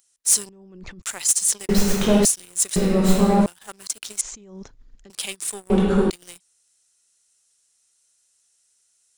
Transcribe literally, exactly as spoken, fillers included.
Sir Norman compressed his lips as closely as if they were forever hermetically sealed, and came forward accordingly.